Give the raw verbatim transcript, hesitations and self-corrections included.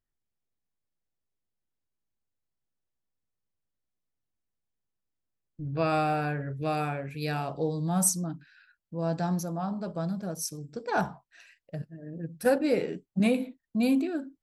Var var ya, olmaz mı? Bu adam zamanında bana da asıldı da. Ee, tabii, ne ne diyor?